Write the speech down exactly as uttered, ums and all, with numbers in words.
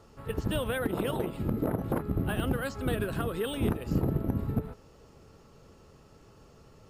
It's still very hilly. I underestimated how hilly it is.